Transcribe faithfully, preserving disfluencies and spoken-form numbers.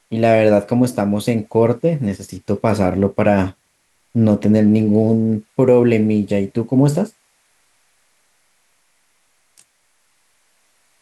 Y la verdad, como estamos en corte, necesito pasarlo para no tener ningún problemilla. ¿Y tú cómo estás?